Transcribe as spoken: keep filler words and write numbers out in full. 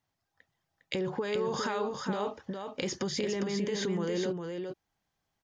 El juego How Dub es posiblemente su modelo